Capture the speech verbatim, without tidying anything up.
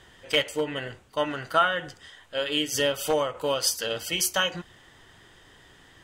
Catwoman common card uh, is a four cost uh, Fist type.